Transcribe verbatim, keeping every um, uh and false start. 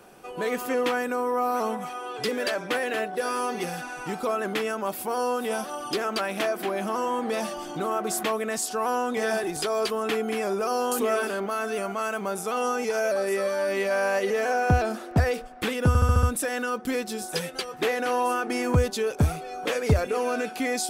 Make it feel right, no wrong. Give me that brain, that dumb, yeah. You calling me on my phone, yeah. Yeah, I'm like halfway home, yeah. Know I be smoking that strong, yeah. These hoes won't leave me alone, yeah. Swearing minds in your mind in my zone, yeah, yeah, yeah, yeah. Hey, please don't take no pictures, ay. They know I be with you, ay. Baby, I don't wanna kiss you.